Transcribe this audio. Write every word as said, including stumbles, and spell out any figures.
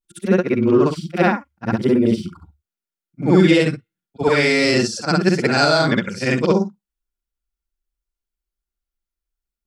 tecnológica aquí en México. Muy bien, pues antes que nada me presento.